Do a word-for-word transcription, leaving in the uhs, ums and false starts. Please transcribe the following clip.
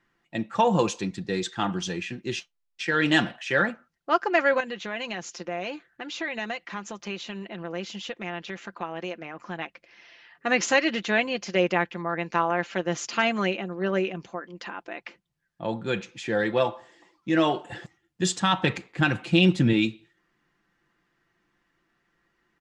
And co-hosting today's conversation is Sherry Nemec. Sherry? Welcome everyone to joining us today. I'm Sherry Nemec, Consultation and Relationship Manager for Quality at Mayo Clinic. I'm excited to join you today, Doctor Morgenthaler, for this timely and really important topic. Oh, good, Sherry. Well, you know, this topic kind of came to me